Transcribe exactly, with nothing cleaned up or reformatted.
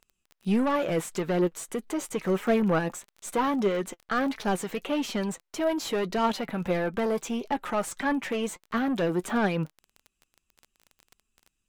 U I S developed statistical frameworks, standards, and classifications to ensure data comparability across countries and over time.